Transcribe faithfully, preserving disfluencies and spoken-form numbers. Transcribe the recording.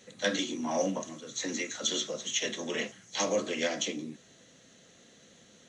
단지 마음 방도 전세 가져서 제도그래 타버도 야쟁